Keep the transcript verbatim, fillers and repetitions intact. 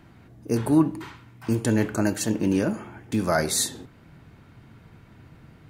a good internet connection in your device.